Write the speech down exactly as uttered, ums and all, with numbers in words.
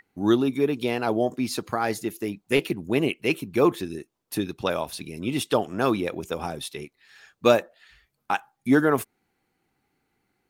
really good again. I won't be surprised if they, they could win it. They could go to the, to the playoffs again. You just don't know yet with Ohio State, but I, you're going to